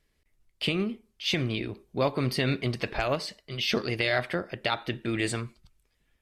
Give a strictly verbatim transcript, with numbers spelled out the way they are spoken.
King Chimnyu welcomed him into the palace and shortly thereafter adopted Buddhism.